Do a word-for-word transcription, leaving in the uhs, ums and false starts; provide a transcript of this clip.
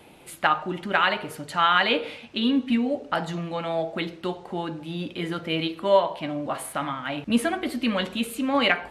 sta culturale che sociale, e in più aggiungono quel tocco di esoterico che non guasta mai. Mi sono piaciuti moltissimo i racconti